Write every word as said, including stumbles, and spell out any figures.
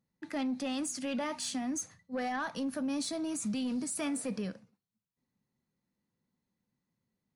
It contains redactions where information is deemed sensitive.